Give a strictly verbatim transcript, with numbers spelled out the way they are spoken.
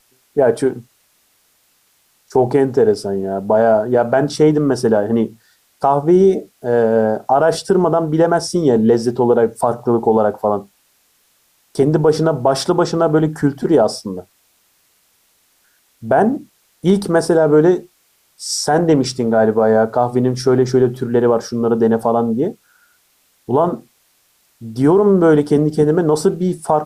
Ya çok, çok enteresan ya. Baya ya ben şeydim mesela hani kahveyi e, araştırmadan bilemezsin ya lezzet olarak, farklılık olarak falan. Kendi başına başlı başına böyle kültür ya aslında. Ben ilk mesela böyle sen demiştin galiba ya kahvenin şöyle şöyle türleri var şunları dene falan diye. Ulan diyorum böyle kendi kendime nasıl bir fark